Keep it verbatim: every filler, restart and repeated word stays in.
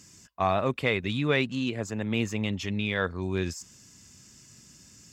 Uh, okay, the U A E has an amazing engineer who is